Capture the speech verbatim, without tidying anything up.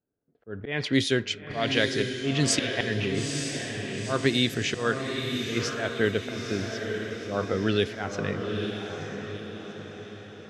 For advanced research projects at Agency Energy, ARPA-E for short, based after Defense's ARPA, really fascinating.